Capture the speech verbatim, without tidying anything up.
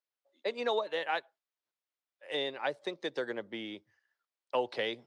And you know what? I and I think that they're going to be okay.